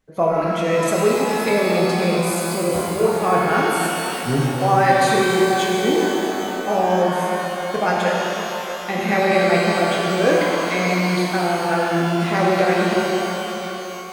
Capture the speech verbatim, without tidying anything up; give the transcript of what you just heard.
following June. So we had a fairly intense sort of four to five months mm. prior to June of the budget and how we're going to make the budget work and um, how we're going to